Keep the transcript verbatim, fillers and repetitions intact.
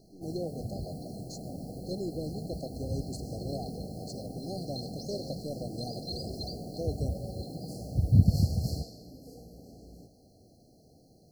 me johdetaan vapaudesta. Anyway, minkä takia ei pystytä reagoimaan siellä, kun nähdään, että kerta kerran jälkeen toi kerran